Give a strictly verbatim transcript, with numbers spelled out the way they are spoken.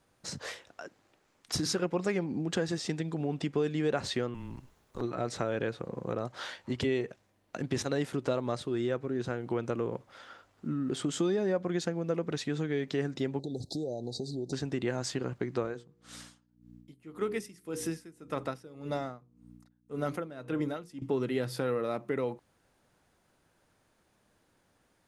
Se, se reporta que muchas veces sienten como un tipo de liberación al, al saber eso, ¿verdad? Y que empiezan a disfrutar más su día porque se dan cuenta lo, lo- su, su día a día porque se dan cuenta lo precioso que, que es el tiempo que les queda. No sé si vos te sentirías así respecto a eso. Y yo creo que si fuese, si se tratase de una, de una enfermedad terminal, sí podría ser, ¿verdad? Pero